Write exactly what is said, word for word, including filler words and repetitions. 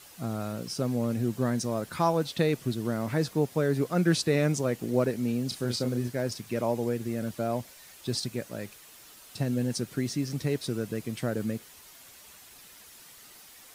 uh, someone who grinds a lot of college tape, who's around high school players, who understands like what it means for some of these guys to get all the way to the N F L just to get like ten minutes of preseason tape so that they can try to make